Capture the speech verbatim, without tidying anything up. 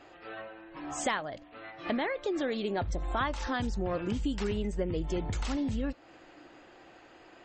Salad. Americans are eating up to five times more leafy greens than they did twenty years ago.